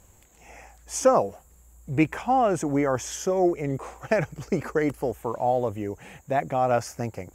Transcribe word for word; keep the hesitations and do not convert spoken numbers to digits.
So, because we are so incredibly grateful for all of you, that got us thinking.